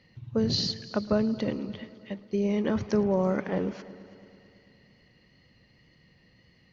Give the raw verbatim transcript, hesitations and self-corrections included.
was abandoned at the end of the war and